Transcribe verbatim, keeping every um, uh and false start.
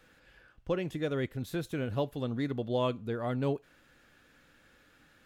putting together a consistent and helpful and readable blog. There are no